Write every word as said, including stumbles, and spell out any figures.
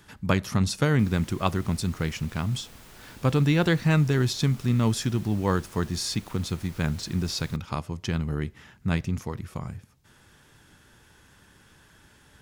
by transferring them to other concentration camps, but on the other hand there is simply no suitable word for this sequence of events in the second half of January nineteen forty-five.